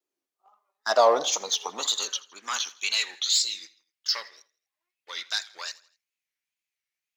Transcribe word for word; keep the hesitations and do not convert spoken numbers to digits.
Had our instruments permitted it, we might have been able to see trouble way back when.